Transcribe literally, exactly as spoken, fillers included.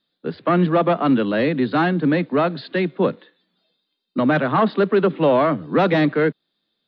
the sponge rubber underlay designed to make rugs stay put. No matter how slippery the floor, Rug Anchor